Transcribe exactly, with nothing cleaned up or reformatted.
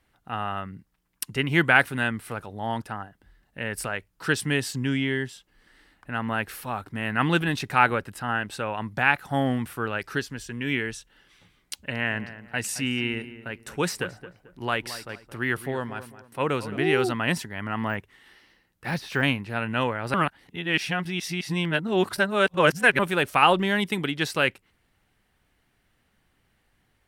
Um, didn't hear back from them for like a long time. It's like Christmas, New Year's, and I'm like, fuck, man. I'm living in Chicago at the time, so I'm back home for like Christmas and New Year's, and, and I, see, I see like Twista likes like, like three or four of my f- photos and videos on my Instagram, and I'm like, that's strange, out of nowhere. I was like, I don't know if he like followed me or anything, but he just like